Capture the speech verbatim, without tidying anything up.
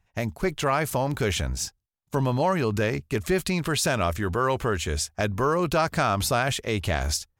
and quick-dry foam cushions. For Memorial Day, get fifteen percent off your Burrow purchase at burrow.com slash ACAST